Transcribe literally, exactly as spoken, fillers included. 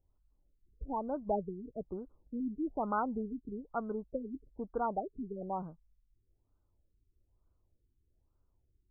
ਸਥਾਨਕ ਬਾਜ਼ਾਰ ਅਤੇ ਨਿੱਜੀ ਸਾਮਾਨ ਦੀ ਵਿਕਰੀ ਅਮਰੀਕਾ ਵਿੱਚ ਸੂਤਰਾਂ ਦਾ ਖਜ਼ਾਨਾ ਹੈ।